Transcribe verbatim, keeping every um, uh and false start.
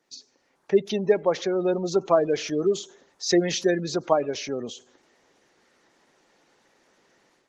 Pekin'de başarılarımızı paylaşıyoruz, sevinçlerimizi paylaşıyoruz.